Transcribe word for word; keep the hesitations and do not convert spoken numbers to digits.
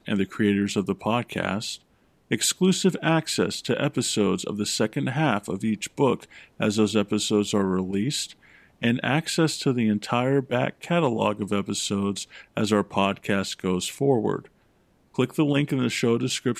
and the creators of the podcast exclusive access to episodes of the second half of each book as those episodes are released, and access to the entire back catalog of episodes as our podcast goes forward. Click the link in the show description